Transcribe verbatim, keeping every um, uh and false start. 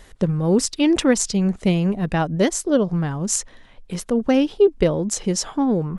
The most interesting thing about this little mouse is the way he builds his home.